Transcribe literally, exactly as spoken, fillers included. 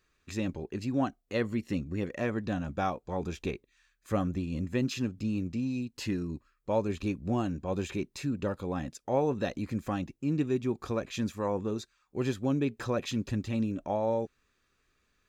example, if you want everything we have ever done about Baldur's Gate, from the invention of D and D to Baldur's Gate one, Baldur's Gate two, Dark Alliance, all of that, you can find individual collections for all of those, or just one big collection containing all